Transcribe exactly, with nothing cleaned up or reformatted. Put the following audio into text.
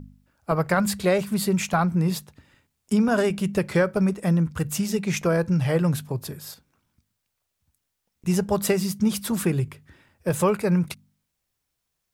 Aber ganz gleich, wie sie entstanden ist, immer reagiert der Körper mit einem präzise gesteuerten Heilungsprozess. Dieser Prozess ist nicht zufällig, er folgt einem